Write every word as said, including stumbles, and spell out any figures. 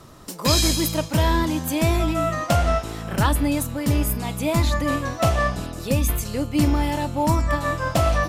Годы быстро пролетели, разные сбылись надежды. Есть любимая работа,